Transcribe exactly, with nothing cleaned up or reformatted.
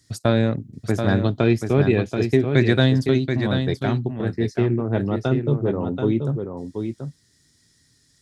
Hasta, pues me han contado historias, pues, es que pues yo también soy pues, como de campo, por así decirlo, o sea, no tanto, pero un poquito, pero un poquito.